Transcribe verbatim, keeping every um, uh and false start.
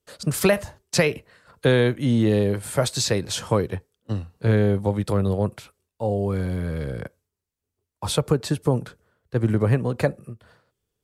sådan flat tag øh, i øh, første sals højde, mm. øh, hvor vi drønede rundt. Og, øh, og så på et tidspunkt, da vi løber hen mod kanten,